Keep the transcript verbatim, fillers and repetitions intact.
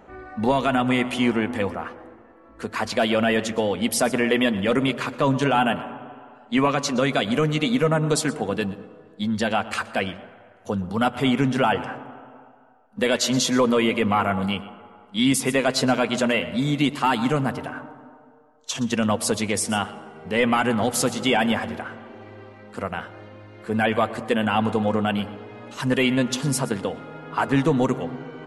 무화과나무의 비유를 배우라. 그 가지가 연하여지고 잎사귀를 내면 여름이 가까운 줄 아나니 이와 같이 너희가 이런 일이 일어나는 것을 보거든 인자가 가까이 곧 문 앞에 이른 줄 알라. 내가 진실로 너희에게 말하노니 이 세대가 지나가기 전에 이 일이 다 일어나리라. 천지는 없어지겠으나 내 말은 없어지지 아니하리라. 그러나 그날과 그때는 아무도 모르나니 하늘에 있는 천사들도 아들도 모르고